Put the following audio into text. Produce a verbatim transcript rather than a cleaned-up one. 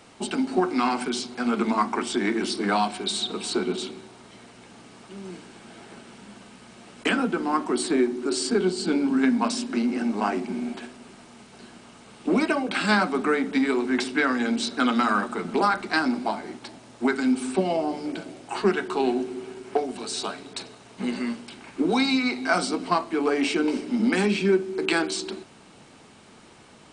The most important office in a democracy is the office of citizen. In a democracy, the citizenry must be enlightened. We don't have a great deal of experience in America, black and white, with informed, critical oversight. Mm-hmm. We, as a population, measured against